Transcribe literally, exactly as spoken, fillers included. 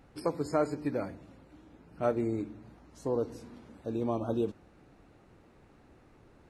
الصف السادس ابتدائي. هذه صورة الإمام علي